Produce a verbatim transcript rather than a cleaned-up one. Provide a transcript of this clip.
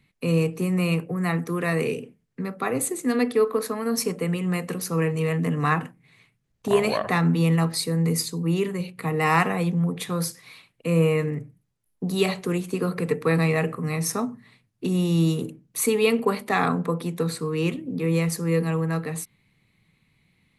Eh, tiene una altura de, me parece, si no me equivoco, son unos siete mil metros sobre el nivel del mar. Oh, Tienes wow. también la opción de subir, de escalar. Hay muchos em, guías turísticos que te pueden ayudar con eso. Y si bien cuesta un poquito subir, yo ya he subido en alguna ocasión.